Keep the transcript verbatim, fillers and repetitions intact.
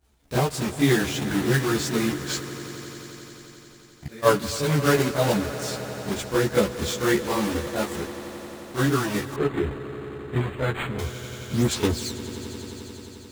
Doubts and fears should be rigorously They are disintegrating elements which break up the straight line of effort, rendering it crooked, ineffectual, useless.